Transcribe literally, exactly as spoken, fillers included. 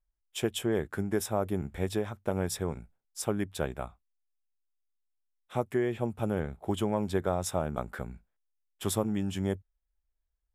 최초의 근대사학인 배제학당을 세운 설립자이다. 학교의 현판을 고종황제가 하사할 만큼 조선 민중의